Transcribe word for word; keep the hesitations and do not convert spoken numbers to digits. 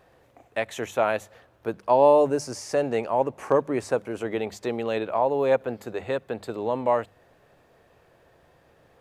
exercise, but all this is sending, all the proprioceptors are getting stimulated all the way up into the hip and to the lumbar.